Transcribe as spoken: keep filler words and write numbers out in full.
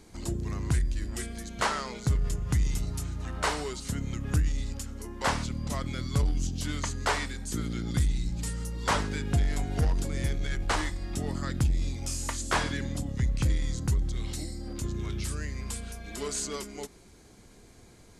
Hoping I make it with these pounds of weed. You boys finna read about your partner Lowe's just made it to the league. Like that damn Barkley and that big boy Hakeem. Steady moving keys, but the hoop was my dream. What's up, mo